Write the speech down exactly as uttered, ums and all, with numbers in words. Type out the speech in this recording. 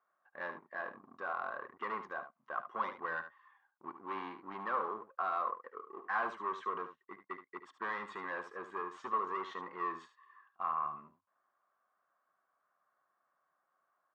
and and uh, getting to that that point where we we know uh, as we're sort of experiencing as as the civilization is um,